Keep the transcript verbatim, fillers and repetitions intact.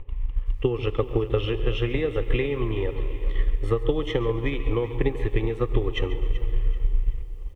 Тоже какое-то железо, клеем нет. Заточен он, видите, но в принципе не заточен.